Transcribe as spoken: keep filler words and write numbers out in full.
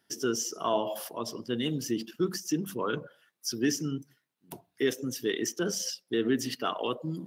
ist es auch aus Unternehmenssicht höchst sinnvoll zu wissen, erstens, wer ist das? Wer will sich da outen?